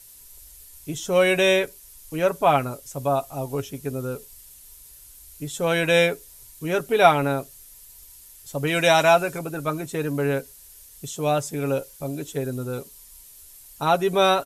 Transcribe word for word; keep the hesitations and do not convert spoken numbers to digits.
ഈശോയുടെ ഉയർപ്പാണ് സഭ ആഘോഷിക്കുന്നത്. ഈശോയുടെ ഉയർപ്പിലാണ് സഭയുടെ ആരാധനക്രമത്തിൽ പങ്കുചേരുമ്പോൾ വിശ്വാസികൾ പങ്കുചേരുന്നത്. ആദിമ